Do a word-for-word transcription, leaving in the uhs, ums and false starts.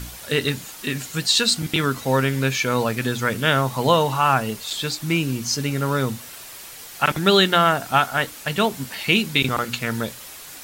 if if it's just me recording this show like it is right now, hello, hi, it's just me sitting in a room. I'm really not. I I, I don't hate being on camera.